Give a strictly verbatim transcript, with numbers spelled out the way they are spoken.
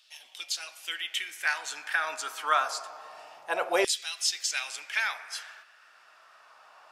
and puts out thirty-two thousand pounds of thrust, and it weighs about six thousand pounds.